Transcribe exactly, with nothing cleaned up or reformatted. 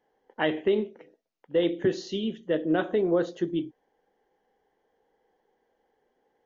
I think they perceived that nothing was to be